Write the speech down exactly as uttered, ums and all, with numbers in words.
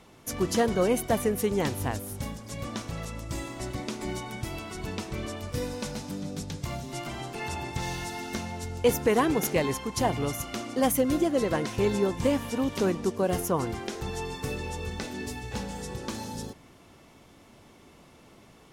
escuchando estas enseñanzas. Esperamos que al escucharlos, la semilla del Evangelio dé fruto en tu corazón.